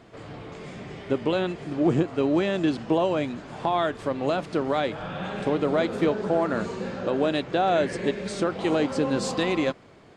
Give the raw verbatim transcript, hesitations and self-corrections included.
The blend, the wind is blowing hard from left to right toward the right field corner, but when it does, it circulates in this stadium.